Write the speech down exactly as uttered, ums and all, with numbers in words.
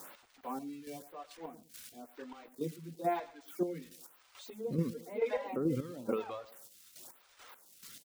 Finally, I thought one after my dick of a dad destroyed it. See, mm. Hey,